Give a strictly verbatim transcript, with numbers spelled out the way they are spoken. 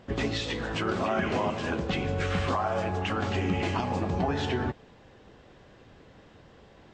Tastier turkey. I want a deep fried turkey. I want a moister.